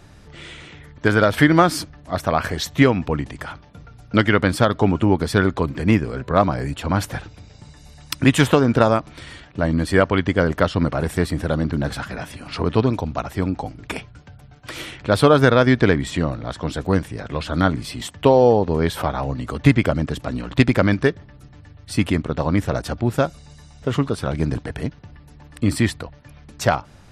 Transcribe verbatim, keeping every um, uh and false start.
Desde las firmas hasta la gestión política. No quiero pensar cómo tuvo que ser el contenido del programa de dicho máster. Dicho esto de entrada, la inmensidad política del caso me parece sinceramente una exageración, sobre todo en comparación con qué. Las horas de radio y televisión, las consecuencias, los análisis, todo es faraónico, típicamente español. Típicamente, si quien protagoniza la chapuza resulta ser alguien del P P. Insisto,